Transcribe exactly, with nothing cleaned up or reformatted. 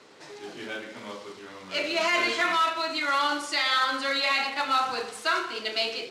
If you had to come up with your own... If you had to come up with your own sounds, or you had to come up with something to make it